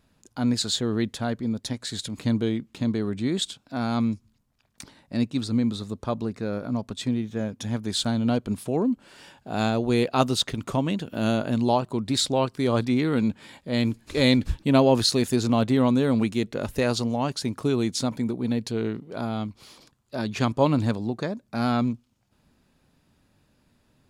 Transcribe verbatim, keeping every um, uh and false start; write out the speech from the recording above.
unnecessary red tape in the tax system can be can be reduced, um, and it gives the members of the public uh, an opportunity to, to have their say in an open forum uh, where others can comment uh, and like or dislike the idea, and and and you know, obviously if there's an idea on there and we get a thousand likes, then clearly it's something that we need to um, uh, jump on and have a look at. Um,